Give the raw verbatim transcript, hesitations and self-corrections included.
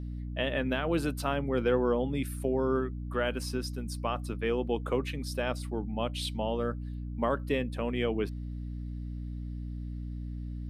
And, and that was a time where there were only four grad assistant spots available. Coaching staffs were much smaller. Mark D'Antonio was